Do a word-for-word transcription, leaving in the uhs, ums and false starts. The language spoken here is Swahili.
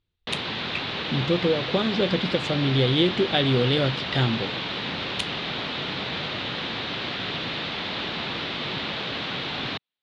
Mtoto wa kwanza katika familia yetu aliolewa kitambo.